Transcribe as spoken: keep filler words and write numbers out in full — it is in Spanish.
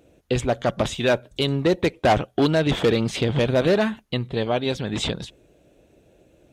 es la capacidad en detectar una diferencia verdadera entre varias mediciones.